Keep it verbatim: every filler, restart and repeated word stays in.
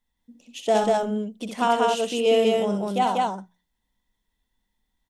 ähm, Gitarre spielen und, und ja.